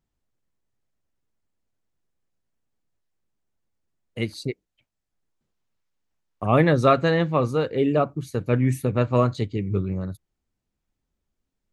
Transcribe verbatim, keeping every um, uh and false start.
E, şey, aynen zaten en fazla elli altmış sefer yüz sefer falan çekebiliyordun yani.